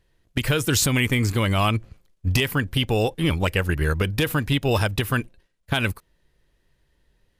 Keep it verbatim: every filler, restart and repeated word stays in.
because there's so many things going on, different people, you know, like every beer, but different people have different kind of